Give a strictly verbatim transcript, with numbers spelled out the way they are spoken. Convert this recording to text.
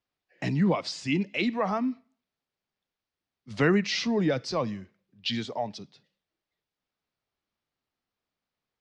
And you have seen Abraham? Very truly I tell you, Jesus answered.